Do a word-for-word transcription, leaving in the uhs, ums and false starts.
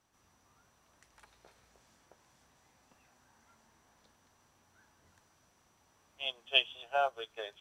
In case you have a case.